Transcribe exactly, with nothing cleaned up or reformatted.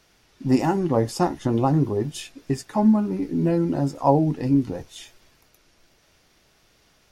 The Anglo-Saxon language is commonly known as Old English.